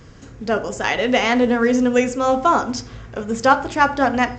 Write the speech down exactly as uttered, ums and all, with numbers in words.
double-sided and in a reasonably small font, of the stop the trap dot net